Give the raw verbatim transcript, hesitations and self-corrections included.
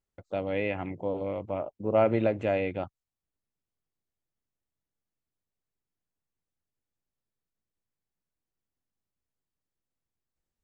लगता भाई हमको ब- बुरा भी लग जाएगा।